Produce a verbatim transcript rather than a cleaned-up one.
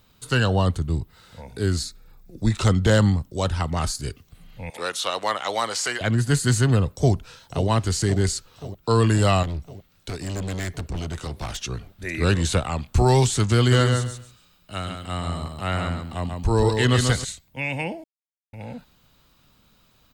thing I want to do oh. is we condemn what Hamas did. Oh. Right. So I want I want to say, and this is even a quote. I want to say this early on to eliminate the political posturing. Right. He said, "I'm pro civilians. Uh, uh, I'm, I'm pro innocence." Mm-hmm. Mm-hmm.